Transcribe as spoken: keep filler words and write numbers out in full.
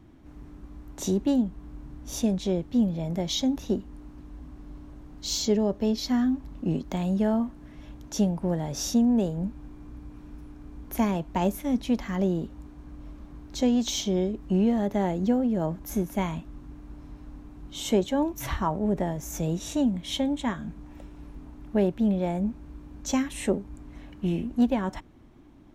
疾病限制病人的身体，失落、悲伤与担忧禁锢了心灵。在白色巨塔里，这一池鱼儿的悠游自在，水中草物的随性生长，为病人、家属与医疗团